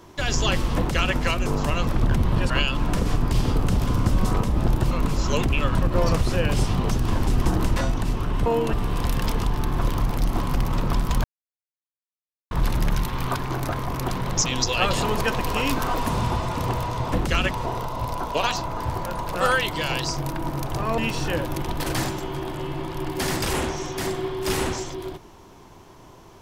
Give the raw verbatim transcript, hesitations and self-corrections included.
You guys like got a gun in front of the ground. Floating or we're going upstairs. Holy. Seems like. Oh, someone's got the key? Got it. What? Uh, Where are you guys? Holy shit.